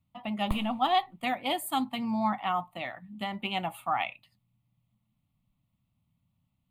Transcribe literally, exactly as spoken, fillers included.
and go, you know what? There is something more out there than being afraid.